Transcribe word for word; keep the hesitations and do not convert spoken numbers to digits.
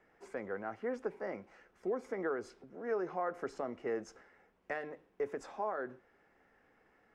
Finger. Now here's the thing, fourth finger is really hard for some kids, and if it's hard,